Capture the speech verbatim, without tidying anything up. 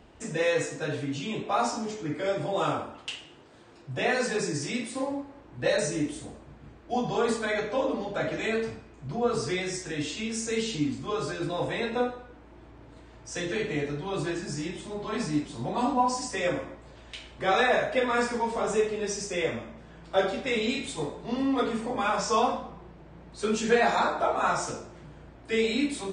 dez que está dividindo, passa multiplicando, vamos lá. dez vezes y, dez y. O dois pega todo mundo que está aqui dentro, duas vezes três x, seis x. duas vezes noventa, cento e oitenta. duas vezes y, dois y. Vamos arrumar o sistema. Galera, o que mais que eu vou fazer aqui nesse sistema? Aqui tem y, hum, aqui ficou massa, ó. Se eu não tiver errado, tá massa. Tem y,